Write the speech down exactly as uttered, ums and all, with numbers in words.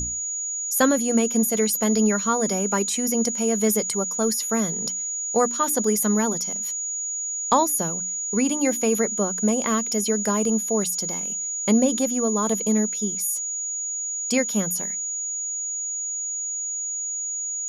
Some of you may consider spending your holiday by choosing to pay a visit to a close friend, or possibly some relative. Also, reading your favorite book may act as your guiding force today and may give you a lot of inner peace. Dear Cancer,